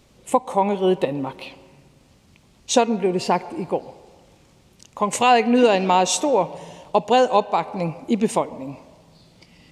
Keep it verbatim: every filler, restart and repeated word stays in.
for kongeriget Danmark. Sådan blev det sagt i går. Kong Frederik nyder en meget stor og bred opbakning i befolkningen.